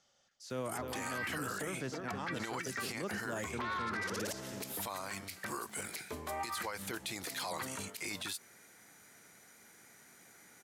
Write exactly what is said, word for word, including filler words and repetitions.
So I, you know, from the surface, and on the you know surface, what you it looks hurry. like everything is fine bourbon. It's why thirteenth Colony ages